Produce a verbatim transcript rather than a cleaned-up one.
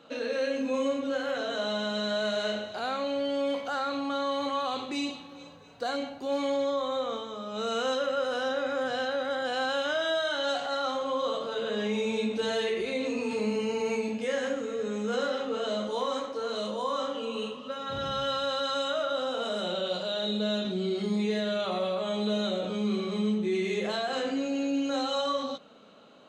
أو أمر بالتقوى أرأيت إن كذب وتولى ألم يعلم